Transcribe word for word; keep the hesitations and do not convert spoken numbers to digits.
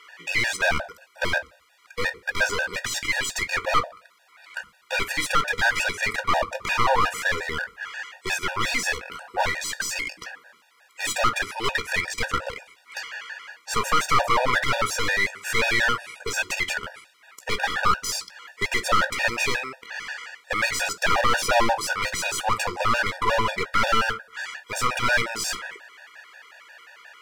use that as an excuse to give up. But if you start to actually think about the power of failure is the reason why you succeed, you start to look at things differently. So first of all, make notes to me, failure is a teacher. It hurts. It gets our attention. It makes us doubt ourselves. It makes us want to learn and grow and get better. Listen to Magnus.